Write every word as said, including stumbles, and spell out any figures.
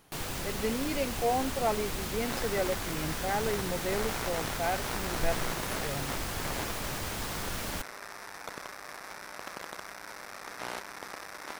Per venire incontro alle esigenze della clientela, il modello può optare con diverse opzioni.